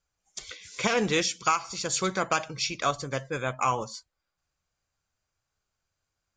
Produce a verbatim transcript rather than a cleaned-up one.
Cavendish brach sich das Schulterblatt und schied aus dem Wettbewerb aus.